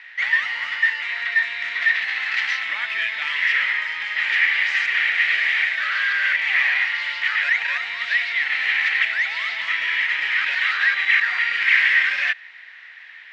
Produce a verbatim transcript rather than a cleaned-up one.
Rocket launcher. Thank you.